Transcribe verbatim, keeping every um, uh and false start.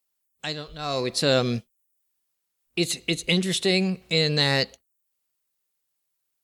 I don't know. It's um, it's it's interesting in that